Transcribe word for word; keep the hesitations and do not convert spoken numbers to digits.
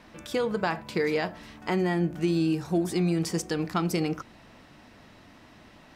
kill the bacteria, and then the host immune system comes in and